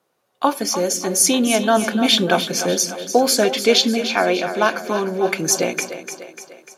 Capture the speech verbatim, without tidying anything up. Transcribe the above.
Officers and senior non-commissioned officers also traditionally carry a blackthorn walking stick.